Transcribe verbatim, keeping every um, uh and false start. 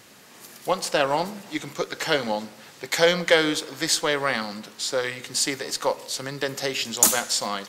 Once they're on, you can put the comb on. The comb goes this way round, so you can see that it's got some indentations on that side.